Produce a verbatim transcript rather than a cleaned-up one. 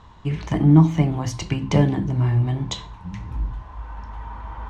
That nothing was to be done at the moment.